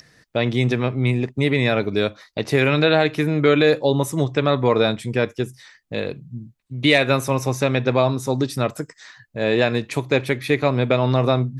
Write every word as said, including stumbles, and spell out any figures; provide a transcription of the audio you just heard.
Ben giyince millet niye beni yargılıyor? Ya çevremde de herkesin böyle olması muhtemel bu arada yani çünkü herkes e, bir yerden sonra sosyal medya bağımlısı olduğu için artık e, yani çok da yapacak bir şey kalmıyor. Ben onlardan